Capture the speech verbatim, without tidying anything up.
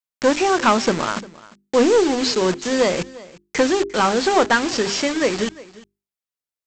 隔天要考什么啊？我一无所知哎。可是老实说，我当时心里就